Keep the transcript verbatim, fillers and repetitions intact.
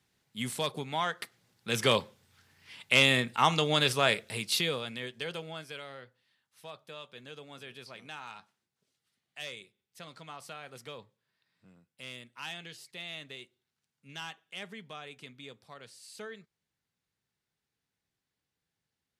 You fuck with Mark, let's go. And I'm the one that's like, hey, chill. And they're they're the ones that are fucked up, and they're the ones that are just like, nah, hey, tell them come outside, let's go. Hmm. And I understand that not everybody can be a part of certain